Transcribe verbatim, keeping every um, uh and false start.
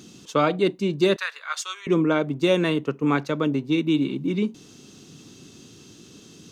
so a ƴetti jeetati a sowi ɗum laabi jeenayi to tuma caɓanɗe jeeɗiɗi e ɗiɗi